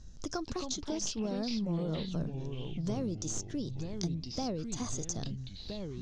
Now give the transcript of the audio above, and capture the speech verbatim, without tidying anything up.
The Comprachicos were, moreover, very discreet and very taciturn.